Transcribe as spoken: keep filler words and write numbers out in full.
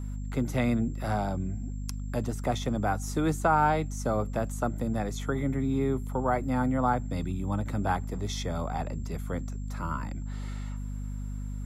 contain um, a discussion about suicide. So if that's something that is triggering you for right now in your life, maybe you want to come back to the show at a different time.